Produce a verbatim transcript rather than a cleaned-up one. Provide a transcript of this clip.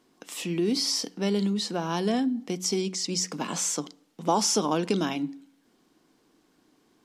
Flüsse auswählen bzw. Gewässer. Wasser allgemein.